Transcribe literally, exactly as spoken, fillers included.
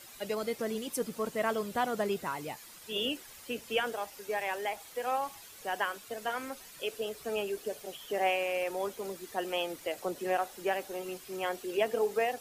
Abbiamo detto all'inizio ti porterà lontano dall'Italia. Sì, sì, sì, andrò a studiare all'estero, cioè ad Amsterdam, e penso mi aiuti a crescere molto musicalmente. Continuerò a studiare con i miei insegnanti Lia Gruber,